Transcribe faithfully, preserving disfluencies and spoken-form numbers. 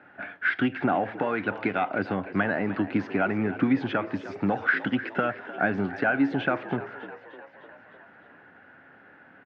strikten Aufbau. Ich glaube, also mein Eindruck ist, gerade in der Naturwissenschaft ist es noch strikter als in Sozialwissenschaften.